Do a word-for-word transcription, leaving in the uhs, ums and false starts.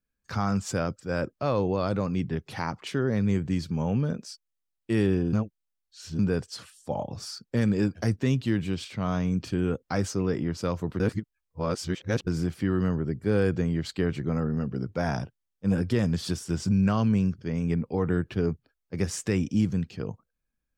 concept that, oh, well, I don't need to capture any of these moments is no, that's false. And it, I think you're just trying to isolate yourself or protect yourself. Because if you remember the good, then you're scared you're going to remember the bad. And again, it's just this numbing thing in order to, I guess, stay even kill.